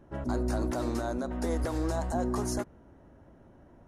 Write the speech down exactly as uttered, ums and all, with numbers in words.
Ang tang tang na na pedong na ako sa